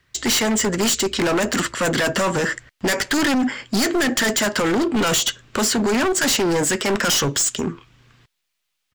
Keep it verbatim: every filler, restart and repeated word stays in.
tysięcy dwieście kilometrów kwadratowych, na którym jedna trzecia to ludność posługująca się językiem kaszubskim.